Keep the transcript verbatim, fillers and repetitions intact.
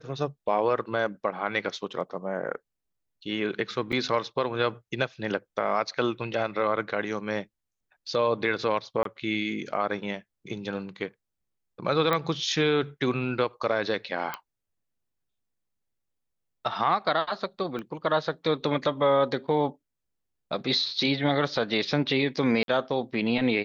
थोड़ा सा पावर मैं बढ़ाने का सोच रहा था मैं कि एक सौ बीस हॉर्स पावर मुझे अब इनफ नहीं लगता। आजकल तुम जान रहे हो हर गाड़ियों में सौ डेढ़ सौ हॉर्स पावर की आ रही हैं इंजन उनके। तो मैं सोच रहा हूँ कुछ ट्यून्ड अप कराया जाए क्या। हाँ, करा सकते हो, बिल्कुल करा सकते हो। तो मतलब अ, देखो, अब इस चीज में अगर सजेशन चाहिए तो मेरा तो ओपिनियन यही